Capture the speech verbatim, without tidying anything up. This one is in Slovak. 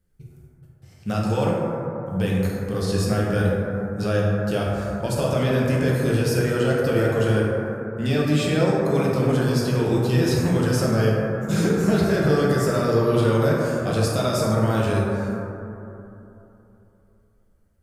Na dvor, bank, proste snajper, zajeb ťa. Ostal tam jeden typek, že Serioža, ktorý akože neodišiel kvôli tomu, že nestihol utiecť, lebo že sa naje, že keď sa ráno zobol, že one, a že stará sa normálne, že